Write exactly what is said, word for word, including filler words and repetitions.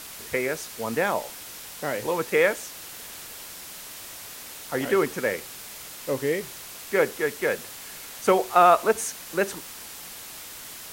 Mateus Wandel. All right. Hello, Mateus. How are you All doing right. today? Okay. Good, good, good. So uh, let's let's